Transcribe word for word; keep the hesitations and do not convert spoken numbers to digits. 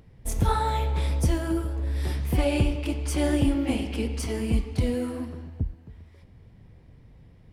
It's fine to fake it till you make it, till you do.